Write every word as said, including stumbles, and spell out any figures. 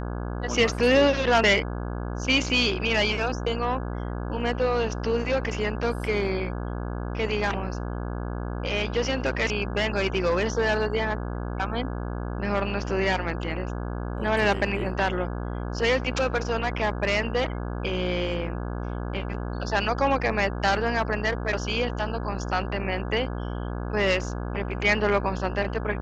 Si estudio durante... Sí, sí, mira, yo tengo un método de estudio que siento que, que digamos, eh, yo siento que si vengo y digo, voy a estudiar dos días antes del examen, mejor no estudiar, ¿me entiendes? No vale la pena intentarlo. Soy el tipo de persona que aprende, eh, eh, o sea, no como que me tardo en aprender, pero sí estando constantemente, pues, repitiéndolo constantemente, porque